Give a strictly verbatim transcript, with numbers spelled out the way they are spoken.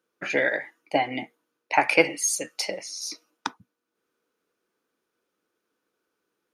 larger than Pakicetus.